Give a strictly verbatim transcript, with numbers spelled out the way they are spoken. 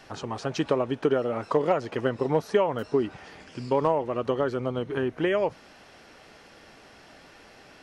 Insomma, sancito la vittoria della Corrasi che va in promozione, poi il Bonorva, la Dorasi andando ai playoff.